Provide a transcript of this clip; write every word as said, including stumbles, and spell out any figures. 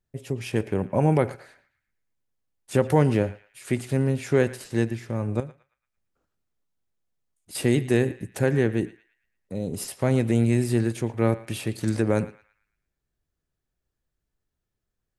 Çok şey yapıyorum. Ama bak, Japonca fikrimi şu etkiledi şu anda. Şeyde İtalya ve e, İspanya'da İngilizceyle çok rahat bir şekilde ben